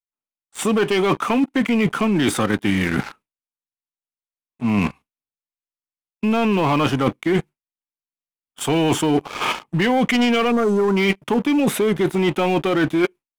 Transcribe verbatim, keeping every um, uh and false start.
すべてが完璧に管理されている。うん。何の話だっけ？そうそう。病気にならないようにとても清潔に保たれて、